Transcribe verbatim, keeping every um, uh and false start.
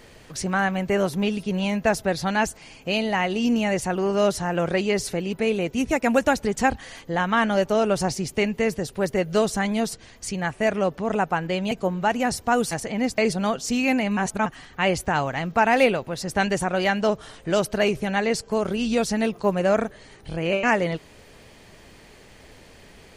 Aproximadamente dos mil quinientas personas en la línea de saludos a los reyes Felipe y Leticia, que han vuelto a estrechar la mano de todos los asistentes después de dos años sin hacerlo por la pandemia y con varias pausas en este país o no siguen en Mastra a esta hora. En paralelo, pues se están desarrollando los tradicionales corrillos en el comedor real, en el